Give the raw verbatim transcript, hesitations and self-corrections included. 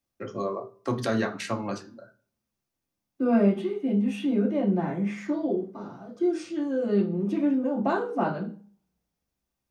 适合了，都比较养生了，现在。对，这一点就是有点难受吧，就是，嗯，这个是没有办法的。